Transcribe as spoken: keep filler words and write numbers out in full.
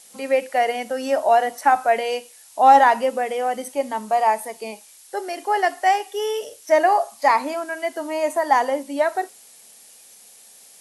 Motivate करें तो ये और अच्छा पढ़े और आगे बढ़े और इसके नंबर आ सकें। तो मेरे को लगता है कि चलो चाहे उन्होंने तुम्हें ऐसा लालच दिया, पर